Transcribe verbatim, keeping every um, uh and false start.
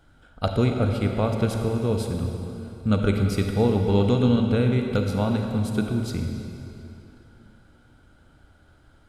а то й архіпастерського досвіду. Наприкінці твору було додано дев'ять так званих конституцій.